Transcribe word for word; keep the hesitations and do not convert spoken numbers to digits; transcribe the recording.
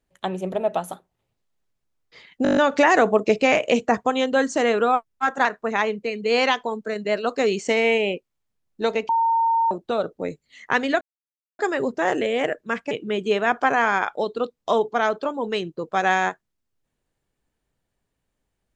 A mí siempre me pasa. No, claro, porque es que estás poniendo el cerebro a, tra- pues, a entender, a comprender lo que dice, lo que quiere el autor, pues. A mí lo que me gusta de leer, más que me lleva para otro, o para otro momento, para